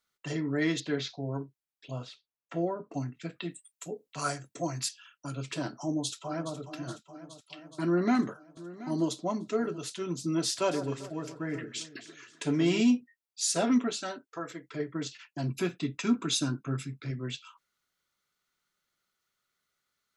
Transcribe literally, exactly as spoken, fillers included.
they raised their score plus four point five five points out of ten, almost five out of ten. And remember, almost one third of the students in this study were fourth graders. To me, seven percent perfect papers and fifty-two percent perfect papers